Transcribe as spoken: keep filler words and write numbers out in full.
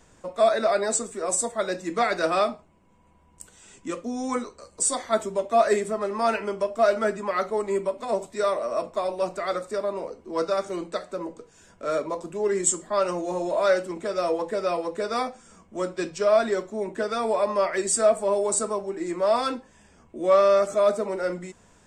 إلى أن يصل في الصفحة التي بعدها يقول صحة بقائه، فما المانع من بقاء المهدي مع كونه بقاءه اختيار أبقى الله تعالى اختيارا وداخل تحت مقدوره سبحانه، وهو آية كذا وكذا وكذا، والدجال يكون كذا، وأما عيسى فهو سبب الإيمان وخاتم الأنبياء.